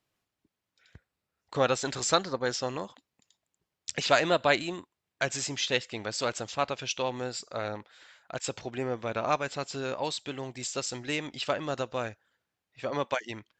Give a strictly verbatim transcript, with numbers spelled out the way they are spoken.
Guck mal, das Interessante dabei ist auch noch, ich war immer bei ihm, als es ihm schlecht ging. Weißt du, als sein Vater verstorben ist, ähm, als er Probleme bei der Arbeit hatte, Ausbildung, dies, das im Leben. Ich war immer dabei. Ich war immer bei ihm.